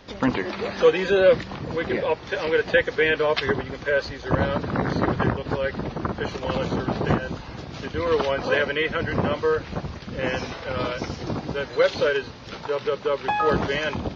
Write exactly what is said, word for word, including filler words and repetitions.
Sprinter. So these are the, we can, yeah. I'm going to take a band off of here, but you can pass these around. You can see what they look like. Fish and Wildlife Service band. The newer ones, they have an eight hundred number, and uh, the website is w w w dot report band